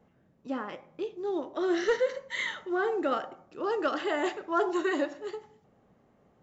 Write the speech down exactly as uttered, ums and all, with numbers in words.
yeah eh no one got one got hair one don't have hair